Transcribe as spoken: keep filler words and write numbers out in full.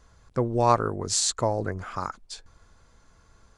The water was scalding hot.